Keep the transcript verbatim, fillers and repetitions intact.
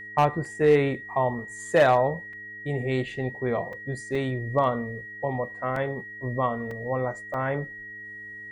how to say um cell in Haitian Creole. You say van one more time, van one last time.